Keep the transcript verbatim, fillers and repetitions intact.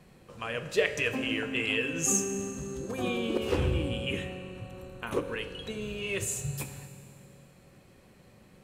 My objective here is... Whee! I'll break this.